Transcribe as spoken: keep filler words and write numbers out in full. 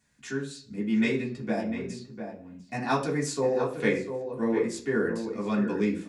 Truths may be made into bad ones, and out of a soul of faith grow a spirit of unbelief.